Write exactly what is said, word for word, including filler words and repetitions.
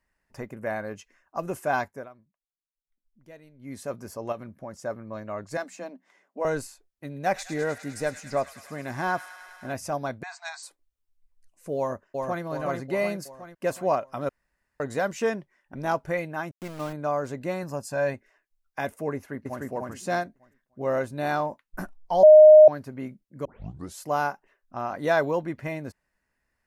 take advantage of the fact that I'm getting use of this eleven point seven million dollars exemption. Whereas in next year, if the exemption drops to three and a half and I sell my business for twenty million dollars of gains, guess what? I'm at exemption. I'm now paying nineteen million dollars of gains, let's say, at forty-three point four percent. Whereas now, all going to be going flat. Uh, yeah, I will be paying the